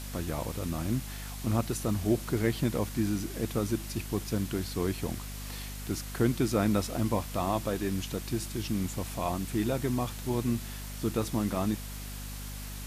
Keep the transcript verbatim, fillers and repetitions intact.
war ja oder nein, und hat es dann hochgerechnet auf diese etwa siebzig Prozent Durchseuchung. Das könnte sein, dass einfach da bei den statistischen Verfahren Fehler gemacht wurden, sodass man gar nicht